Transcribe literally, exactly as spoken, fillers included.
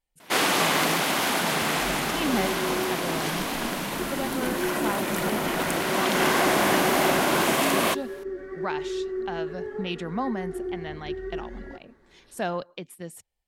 Inhale, everyone. Huge rush of major moments, and then like it all went away. So it's this